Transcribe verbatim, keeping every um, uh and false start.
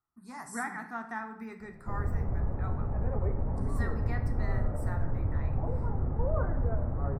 Yes. Right? I thought that would be a good car thing, but oh well. So we get to bed Saturday night. Oh my Lord.